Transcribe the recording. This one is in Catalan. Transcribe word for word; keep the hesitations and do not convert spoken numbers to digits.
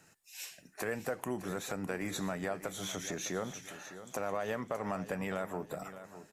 Trenta clubs de senderisme i altres associacions treballen per mantenir la ruta.